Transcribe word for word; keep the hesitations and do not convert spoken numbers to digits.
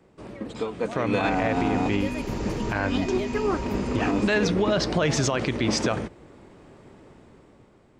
from my Airbnb, and yeah, there's worse places I could be stuck.